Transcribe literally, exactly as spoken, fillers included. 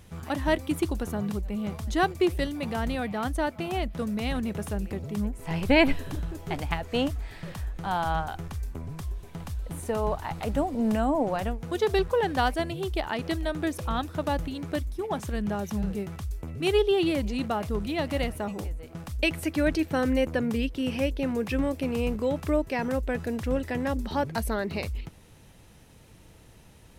और हर किसी को पसंद होते हैं। जब भी फिल्म में गाने और डांस आते हैं तो मैं उन्हें पसंद करती हूँ। Excited and happy. Uh, so I, I don't know. I don't. मुझे बिल्कुल अंदाज़ा नहीं कि आइटम नंबर्स आम ख़वातीन पर क्यों असरअंदाज होंगे। मेरे लिए ये अजीब बात होगी अगर ऐसा हो। एक सिक्योरिटी फर्म ने तंबीह की है कि मुजरिमों के लिए गोप्रो कैमरों पर कंट्रोल करना बहुत आसान है।